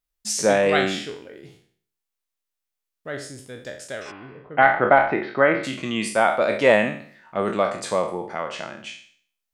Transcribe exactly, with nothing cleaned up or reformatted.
say... Grace, surely. Grace is the dexterity equivalent. Acrobatics, grace, you can use that. But again, I would like a twelve willpower challenge.